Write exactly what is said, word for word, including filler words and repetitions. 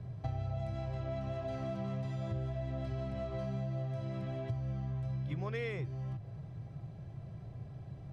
কি মনির,